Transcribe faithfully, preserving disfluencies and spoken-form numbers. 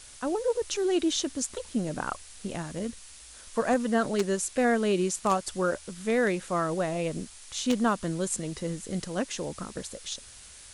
I wonder what your ladyship is thinking about," he added, for evidently the spare lady's thoughts were very far away, and she had not been listening to his intellectual conversation.